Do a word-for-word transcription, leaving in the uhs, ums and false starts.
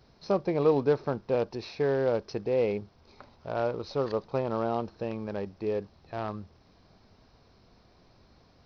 something a little different uh, to share uh, today. Uh, it was sort of a playing around thing that I did. Um,